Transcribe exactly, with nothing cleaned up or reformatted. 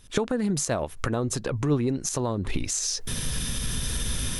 Chopin himself pronounced it a brilliant salon piece.